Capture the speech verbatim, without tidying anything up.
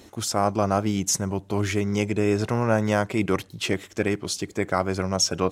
kus sádla navíc, nebo to, že někde je zrovna nějaký dortíček, který prostě k té kávě zrovna sedl,